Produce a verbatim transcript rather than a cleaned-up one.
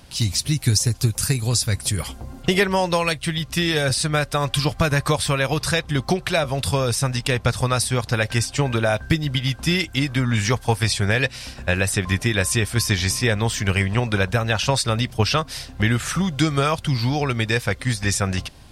qui explique cette très grosse facture. Également dans l'actualité ce matin, toujours pas d'accord sur les retraites. Le conclave entre syndicats et patronat se heurte à la question de la pénibilité et de l'usure professionnelle. La C F D T et la C F E C G C annoncent une réunion de la dernière chance lundi prochain, mais le flou demeure toujours. Le MEDEF accuse les syndicats